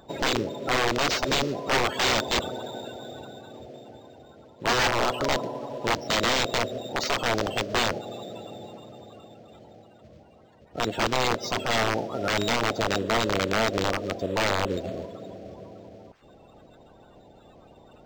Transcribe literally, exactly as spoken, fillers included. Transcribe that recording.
أو مسلم أو حاكم. رواه أحمد والثلاثة وصححه ابن حبان. الحديث صححه العلامة الألباني والنووي رحمة الله عليه.